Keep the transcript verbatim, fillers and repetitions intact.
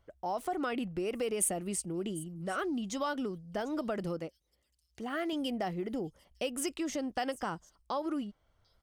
Offer ಮಾಡಿದ್ ಬೇರ್ಬೇರೆ service ನೋಡಿ ನಾನ್ ನಿಜವಾಗ್ಲೂ ದಂಗು ಬಡ್ದ್‌ಹೋದೆ. ಪ್ಲಾನಿಂಗಿಂದ ಹಿಡ್ದು ಎಕ್ಸಿಕ್ಯೂಷನ್ ತನಕ ಅವ್ರು